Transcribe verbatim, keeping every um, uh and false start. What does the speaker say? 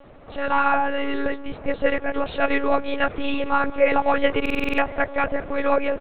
C'era il mischio se per lasciare i luoghi nati, ma anche la voglia di attaccare a quei luoghi